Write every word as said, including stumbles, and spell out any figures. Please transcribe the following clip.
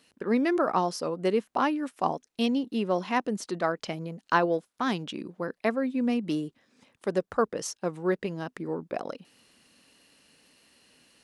But remember also that if by your fault any evil happens to D'Artagnan, I will find you wherever you may be for the purpose of ripping up your belly."